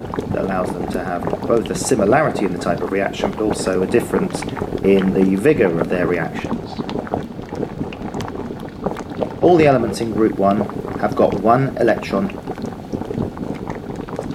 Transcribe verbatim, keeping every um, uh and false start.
that allows them to have both a similarity in the type of reaction, but also a difference in the vigour of their reactions. All the elements in group one have got one electron